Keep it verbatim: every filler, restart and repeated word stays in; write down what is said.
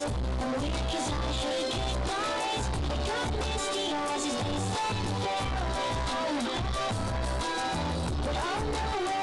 Cause I should get wise. I got misty eyes, is this unfair? But oh no.